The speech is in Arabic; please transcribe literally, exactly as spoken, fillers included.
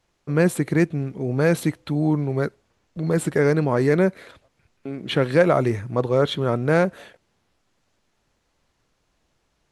ماسك رتم وماسك تون وما- وماسك اغاني معينه، م، شغال عليها ما اتغيرش من عنها.